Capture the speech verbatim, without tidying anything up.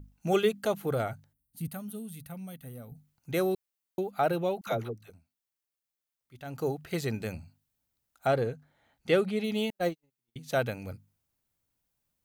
मलिक काफुरआ जिथामजौ जिथाम मायथाइयाव देवगिरीखौ आरोबाव गाग्लोबदों, बिथांखौ फेजेनदों, आरो देवगिरीनि रायजोगिरि जादोंमोन।